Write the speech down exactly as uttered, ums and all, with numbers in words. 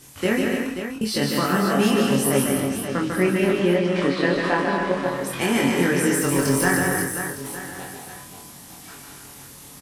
Variation for unbeatable statements from premium hits to showstopper and irresistible desserts.